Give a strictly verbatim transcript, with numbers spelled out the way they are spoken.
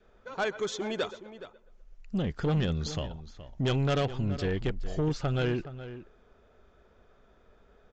할 것입니다. 네, 그러면서 명나라 황제에게 포상을